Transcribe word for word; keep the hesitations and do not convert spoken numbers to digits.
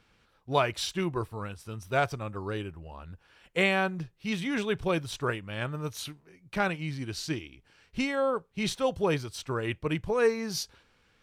like Stuber, for instance. That's an underrated one. And he's usually played the straight man, and that's kind of easy to see. Here, he still plays it straight, but he plays